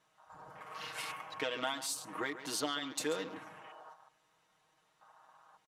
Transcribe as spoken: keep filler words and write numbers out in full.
It's got a nice grape design to it.